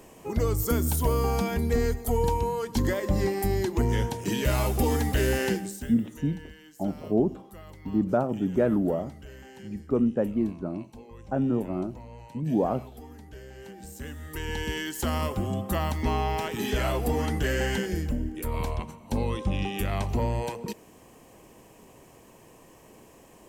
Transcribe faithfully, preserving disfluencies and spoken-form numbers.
Il cite, entre autres, des bardes gallois, du Comtaliesin, Amerin, Louac.